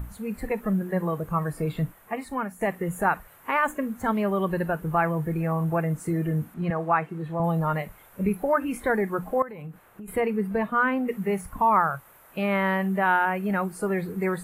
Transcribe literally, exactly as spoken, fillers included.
So we took it from the middle of the conversation. I just want to set this up. I asked him to tell me a little bit about the viral video and what ensued and, you know, why he was rolling on it. And before he started recording, he said he was behind this car. And, uh, you know, so there's there was